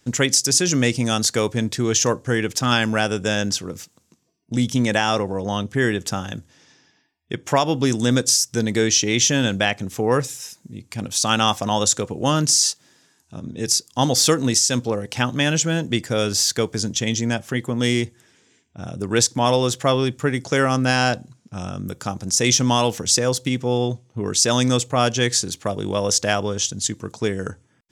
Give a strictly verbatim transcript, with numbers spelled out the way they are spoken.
concentrates decision-making on scope into a short period of time rather than sort of leaking it out over a long period of time. It probably limits the negotiation and back and forth. You kind of sign off on all the scope at once. Um, it's almost certainly simpler account management because scope isn't changing that frequently. Uh, the risk model is probably pretty clear on that. Um, the compensation model for salespeople who are selling those projects is probably well established and super clear.